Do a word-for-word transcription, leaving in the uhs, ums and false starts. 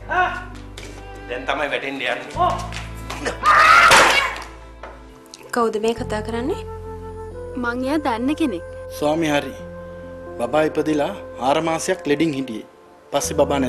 දැන් තමයි වැටෙන්න යන්නේ. ඔව්. කවුද මේ කතා කරන්නේ? මං එයා දන්න කෙනෙක්. ස්වාමී හරි. බබා ඉපදිලා ආර මාසයක් ලෙඩින් හිටියේ. පස්සේ බබා